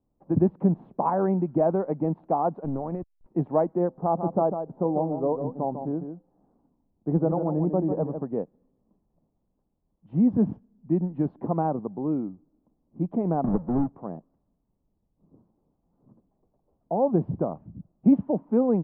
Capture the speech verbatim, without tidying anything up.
That this conspiring together against God's anointed is right there, prophesied so long ago in Psalm two. Because I don't want anybody to ever forget. Jesus didn't just come out of the blue. He came out of the blueprint. All this stuff. He's fulfilling